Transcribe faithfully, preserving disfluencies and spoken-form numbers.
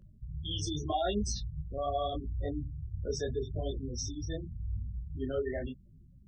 ease his mind. Um, and as I said, at this point in the season, you know you're going to be